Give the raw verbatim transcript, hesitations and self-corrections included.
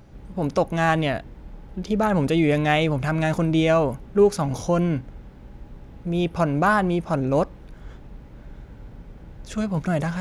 ผมตกงานเนี่ยที่บ้านผมจะอยู่ยังไงผมทำงานคนเดียวลูกสองคนมีผ่อนบ้านมีผ่อนรถช่วยผมหน่อยนะครับ